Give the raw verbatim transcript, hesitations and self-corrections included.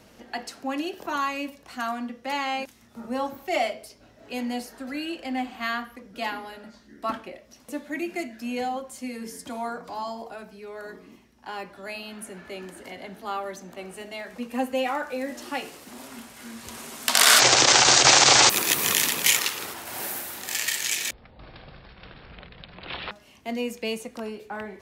A twenty-five pound bag will fit in this three and a half gallon bucket. It's a pretty good deal to store all of your uh, grains and things and, and flours and things in there because they are airtight. And these basically are